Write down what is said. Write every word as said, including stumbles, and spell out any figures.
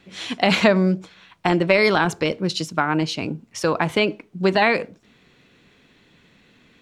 Um, and the very last bit was just vanishing. So I think without